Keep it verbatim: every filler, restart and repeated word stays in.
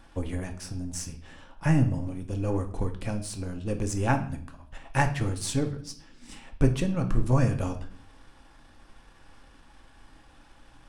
"Oh, Your Excellency, I am only the lower court councillor Lebeziatnikov, at your service. But General Pervoyedov..."